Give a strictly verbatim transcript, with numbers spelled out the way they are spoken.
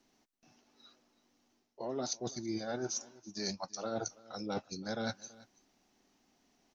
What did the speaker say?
O las posibilidades de encontrar a la primera